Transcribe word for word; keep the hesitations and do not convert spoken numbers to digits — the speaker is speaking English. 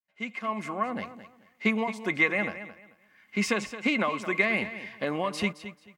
He comes running. He wants to get in it. He says he knows the game. And once he